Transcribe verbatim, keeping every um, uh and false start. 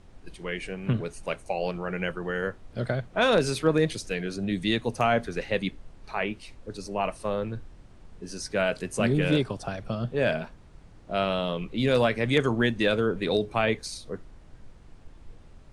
situation hmm. with like Fallen running everywhere. Okay. I don't know, it's just really interesting. There's a new vehicle type. There's a heavy pike, which is a lot of fun. It's just got it's like new a vehicle type, huh? Yeah. Um, you know, like have you ever rid the other the old pikes or